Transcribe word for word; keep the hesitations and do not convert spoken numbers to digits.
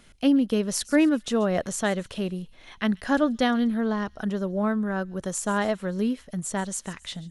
Amy gave a scream of joy at the sight of Katy, and cuddled down in her lap under the warm rug with a sigh of relief and satisfaction.